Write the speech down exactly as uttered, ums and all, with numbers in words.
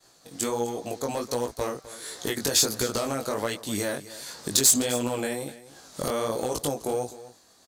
जो मुकम्मल तौर पर एक दहशतगर्दाना कार्रवाई की है, जिसमें उन्होंने औरतों को